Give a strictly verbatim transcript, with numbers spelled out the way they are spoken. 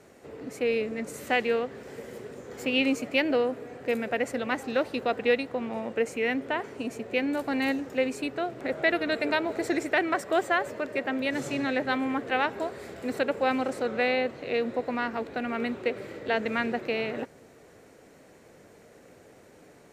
si es necesario seguir insistiendo, que me parece lo más lógico a priori como presidenta, insistiendo con el plebiscito. Espero que no tengamos que solicitar más cosas, porque también así no les damos más trabajo y nosotros podamos resolver eh, un poco más autónomamente las demandas que